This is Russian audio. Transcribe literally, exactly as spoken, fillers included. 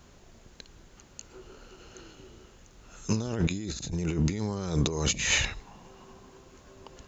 наргиз нелюбимая дочь